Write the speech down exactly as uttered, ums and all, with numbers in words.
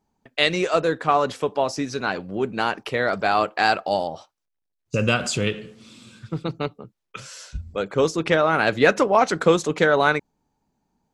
Any other college football season I would not care about at all. Said that straight. But Coastal Carolina, I've yet to watch a Coastal Carolina